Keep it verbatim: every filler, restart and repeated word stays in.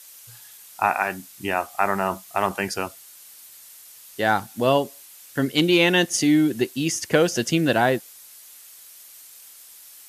I, I yeah, I don't know. I don't think so. Yeah, well, from Indiana to the East Coast, a team that I